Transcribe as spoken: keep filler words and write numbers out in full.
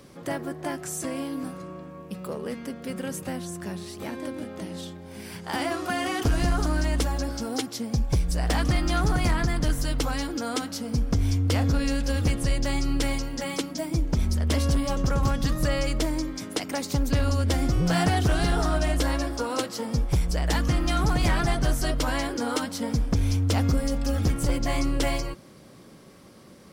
Тебе так сильно, і коли ти підростеш, скажеш, я тебе теж. А я бережу його від зайвих очей, заради нього я не досипаю вночі. Дякую тобі цей день, день, день, день, за те, що я проводжу цей день з найкращим з людей. Бережу його від зайвих очей, заради нього я не досипаю вночі. Дякую тобі цей день, день.